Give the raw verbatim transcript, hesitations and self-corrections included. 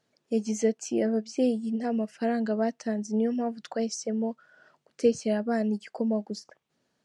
Yagize ati “Ababyeyi nta mafaranga batanze niyo mpamvu twahisemo gutekera abana igikoma gusa.